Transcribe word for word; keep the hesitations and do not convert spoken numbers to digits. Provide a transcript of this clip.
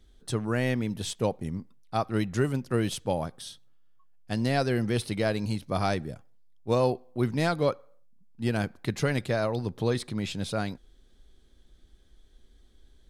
to ram him to stop him after he'd driven through spikes, and now they're investigating his behaviour. Well, we've now got, you know, Katrina Carroll, the police commissioner, saying